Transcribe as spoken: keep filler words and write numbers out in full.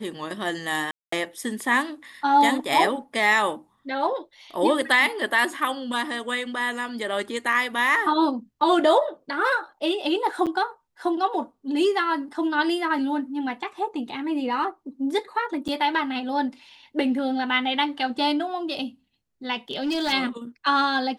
thì ngoại hình là đẹp, xinh xắn, Ờ trắng đúng, trẻo, cao. đúng. Nhưng Ủa người ta người ta xong ba quen ba năm giờ rồi chia tay bá. ừ, ừ đúng đó, ý ý là không có không có một lý do, không nói lý do gì luôn, nhưng mà chắc hết tình cảm hay gì đó, dứt khoát là chia tay bà này luôn. Bình thường là bà này đang kèo trên đúng không chị, là kiểu như là Ừ. ờ, là